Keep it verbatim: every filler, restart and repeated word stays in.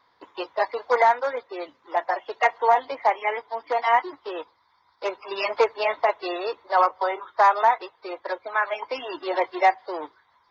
que está circulando de que la tarjeta actual dejaría de funcionar y que el cliente piensa que no va a poder usarla este, próximamente y, y retirar su